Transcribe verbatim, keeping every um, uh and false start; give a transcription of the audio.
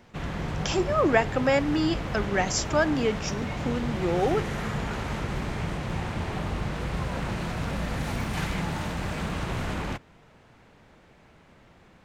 Can you recommend me a restaurant near Joo Koon Road?